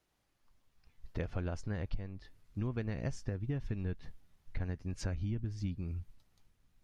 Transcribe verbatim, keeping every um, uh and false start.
Der Verlassene erkennt, nur wenn er Esther wiederfindet, kann er den Zahir besiegen.